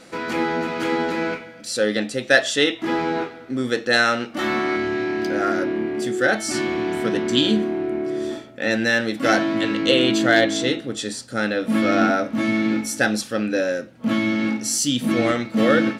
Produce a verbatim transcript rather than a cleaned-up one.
So you're going to take that shape, move it down uh, two frets for the D, and then we've got an A triad shape, which is kind of uh, stems from the C form chord,